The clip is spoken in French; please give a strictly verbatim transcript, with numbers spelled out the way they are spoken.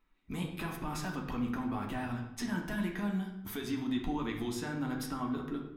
Mais quand vous pensez à votre premier compte bancaire, tu sais, dans le temps à l'école, là, vous faisiez vos dépôts avec vos scènes dans la petite enveloppe, là.